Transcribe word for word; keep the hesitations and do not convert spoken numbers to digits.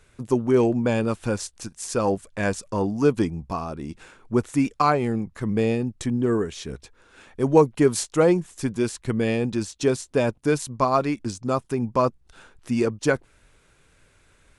The will manifests itself as a living body, with the iron command to nourish it. And what gives strength to this command is just that this body is nothing but the object